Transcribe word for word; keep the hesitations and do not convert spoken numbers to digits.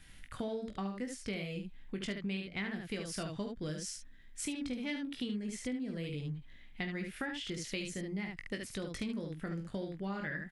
cold August day, which had made Anna feel so hopeless, seemed to him keenly stimulating, and refreshed his face and neck that still tingled from the cold water.